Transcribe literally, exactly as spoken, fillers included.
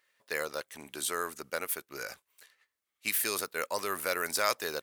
there that can deserve the benefit of that. He feels that there are other veterans out there that